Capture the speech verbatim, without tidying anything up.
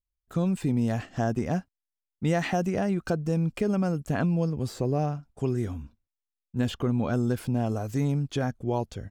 كن في مياه هادئة. مياه هادئة يقدم كلمة للتأمل والصلاة كل يوم. نشكر مؤلفنا العظيم جاك والتر